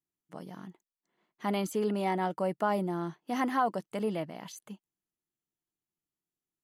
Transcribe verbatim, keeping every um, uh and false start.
kasvojaan. Hänen silmiään alkoi painaa ja hän haukotteli leveästi.